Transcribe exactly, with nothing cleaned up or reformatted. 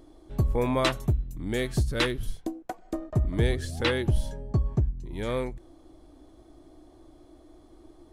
For my mixtapes, mixtapes, young